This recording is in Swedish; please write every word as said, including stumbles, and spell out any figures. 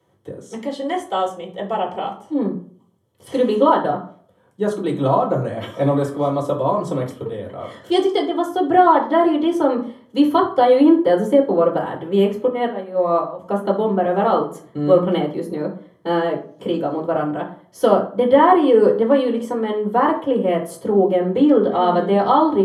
Yes. Men kanske nästa avsnitt är bara prat. Mm. Skulle du bli glad då? Jag skulle bli gladare än om det skulle vara en massa barn som exploderar. För jag tyckte att det var så bra. Det där är ju det som vi fattar ju inte. Alltså se på vår värld. Vi exploderar ju och kastar bomber överallt. Mm. Vår planet just nu. Äh, krigar mot varandra. Så det där är ju, det var ju liksom en verklighetstrogen bild av att det aldrig